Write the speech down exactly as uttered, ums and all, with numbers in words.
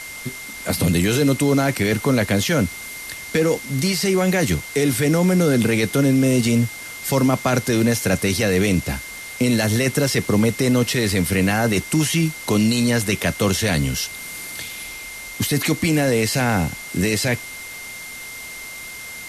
Hasta donde yo sé no tuvo nada que ver con la canción. Pero dice Iván Gallo, el fenómeno del reggaetón en Medellín forma parte de una estrategia de venta. En las letras se promete noche desenfrenada de tusi con niñas de catorce años. ¿Usted qué opina de esa, de esa